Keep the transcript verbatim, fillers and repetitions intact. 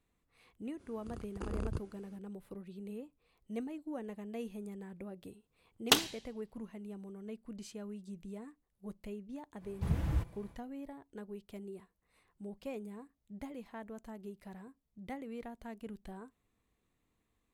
Nĩ ũndũ wa mathĩna marĩa matũnganaga namo bũrũri-inĩ, nĩ maiguanaga na ihenya na andũ angĩ. Nĩ mendete gwĩkuruhania mũno na ikundi cia ũigithia, gũteithia athĩni, kũruta wĩra na gwĩkenia. Mũkenya ndarĩ handũ atangĩikara, ndarĩ wĩra atangĩruta.